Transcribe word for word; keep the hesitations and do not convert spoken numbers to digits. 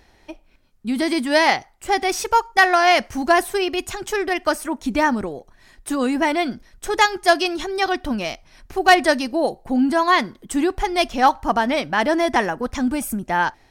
뉴저지주에 최대 십억 달러의 부가 수입이 창출될 것으로 기대하므로 주의회는 초당적인 협력을 통해 포괄적이고 공정한 주류 판매 개혁 법안을 마련해달라고 당부했습니다.